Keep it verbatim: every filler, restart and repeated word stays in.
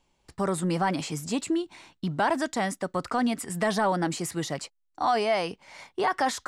porozumiewania się z dziećmi i bardzo często pod koniec zdarzało nam się słyszeć: ojej, jaka szkoda.